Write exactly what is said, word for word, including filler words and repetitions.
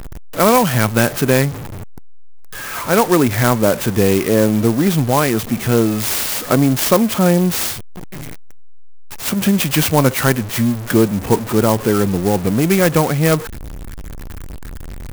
And I don't have that today. I don't really have that today, and the reason why is because, I mean, sometimes, sometimes you just want to try to do good and put good out there in the world, but maybe I don't have